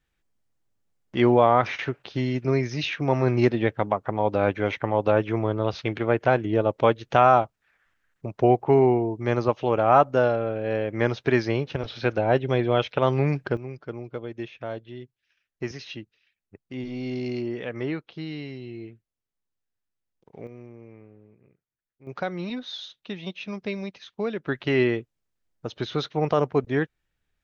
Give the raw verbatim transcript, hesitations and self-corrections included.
Eu acho que não existe uma maneira de acabar com a maldade. Eu acho que a maldade humana ela sempre vai estar ali. Ela pode estar um pouco menos aflorada, é, menos presente na sociedade, mas eu acho que ela nunca, nunca, nunca vai deixar de existir. E é meio que um, um caminho que a gente não tem muita escolha, porque as pessoas que vão estar no poder